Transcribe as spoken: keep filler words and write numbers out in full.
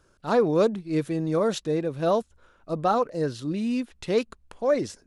I would, if in your state of health, about as lieve take poison